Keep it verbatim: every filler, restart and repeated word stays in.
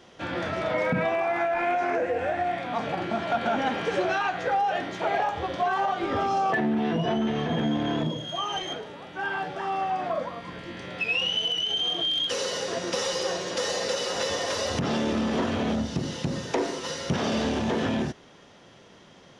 Sinatra, and turn up the volume! Fire! Bad mode!